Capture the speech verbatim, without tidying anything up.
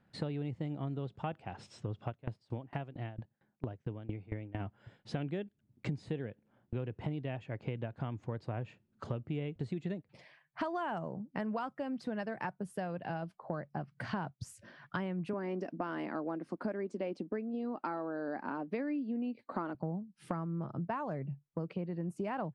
sell you anything on those podcasts. Those podcasts won't have an ad like the one you're hearing now. Sound good? Consider it. Go to penny-arcade.com forward slash Club P A to see what you think. Hello, and welcome to another episode of Court of Cups. I am joined by our wonderful coterie today to bring you our uh, very unique chronicle from Ballard, located in Seattle.